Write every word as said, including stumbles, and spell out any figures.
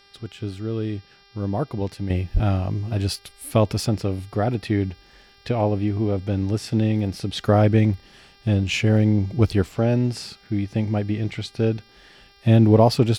which is really remarkable to me. Um, I just felt a sense of gratitude to all of you who have been listening and subscribing and sharing with your friends who you think might be interested, and would also just